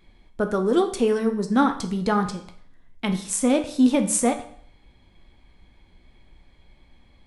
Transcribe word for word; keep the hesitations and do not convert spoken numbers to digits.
But the little tailor was not to be daunted, and he said he had set